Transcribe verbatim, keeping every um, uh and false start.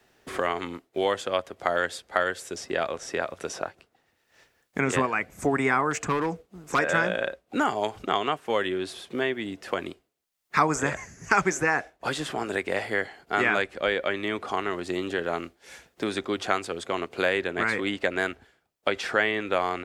from Warsaw to Paris, Paris to Seattle, Seattle to Sac. And it was yeah. what, like forty hours total flight uh, time? No, no, not forty. It was maybe twenty. How was that? Yeah. How was that? I just wanted to get here. And yeah. like I, I knew Conor was injured and there was a good chance I was going to play the next right. week. And then I trained on